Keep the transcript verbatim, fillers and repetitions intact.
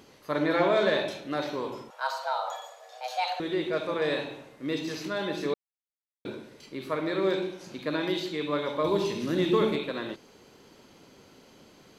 формировали нашу основу. Людей, которые вместе с нами сегодня и формируют экономическое благополучие, но не только экономическое.